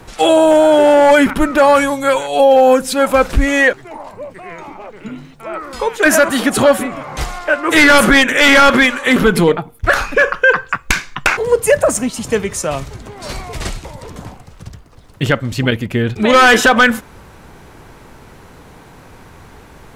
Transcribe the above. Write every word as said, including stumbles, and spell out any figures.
Oh, ich bin da, Junge. Oh, zwölf H P. Es hat dich getroffen. Ich hab ihn, ich hab ihn. Ich bin tot. Provoziert das richtig, der Wichser? Ich hab einen Teammate gekillt. Bruder, ich hab mein...